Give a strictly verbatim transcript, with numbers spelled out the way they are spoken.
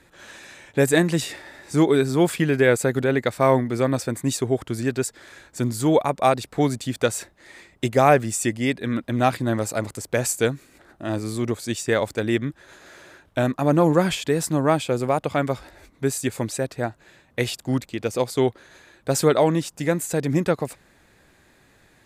Letztendlich, so, so viele der Psychedelic-Erfahrungen, besonders wenn es nicht so hoch dosiert ist, sind so abartig positiv, dass egal wie es dir geht, im, im Nachhinein war es einfach das Beste. Also so durfte ich sehr oft erleben. Ähm, aber no rush, there is no rush. Also warte doch einfach, bis es dir vom Set her echt gut geht. Das ist auch so, dass du halt auch nicht die ganze Zeit im Hinterkopf